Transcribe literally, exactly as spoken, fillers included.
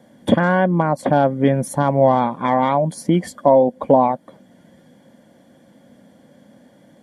Time must have been somewhere around six o'clock.